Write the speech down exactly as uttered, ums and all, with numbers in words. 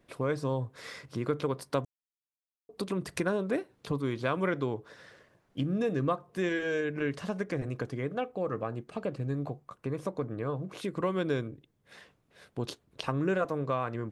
좋아해서 이게 이것저것 듣다 또 좀 듣긴 하는데 저도 이제 아무래도 있는 음악들을 찾아 듣게 되니까 되게 옛날 거를 많이 파게 되는 것 같긴 했었거든요. 혹시 그러면은 뭐 장르라던가 아니면